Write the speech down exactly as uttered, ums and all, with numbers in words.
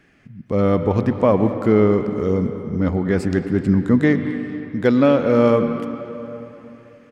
ਬਹੁਤ ਹੀ ਭਾਵੁਕ ਮੈਂ ਹੋ ਗਿਆ ਸੀ ਵਿੱਚ ਵਿੱਚ ਨੂੰ, ਕਿਉਂਕਿ ਗੱਲਾਂ